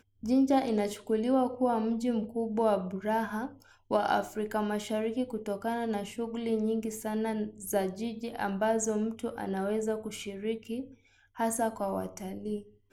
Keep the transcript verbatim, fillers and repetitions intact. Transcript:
Jinja inachukuliwa kuwa mji mkubwa wa buraha wa Afrika Mashariki kutokana na shughuli nyingi sana za jiji ambazo mtu anaweza kushiriki hasa kwa watalii.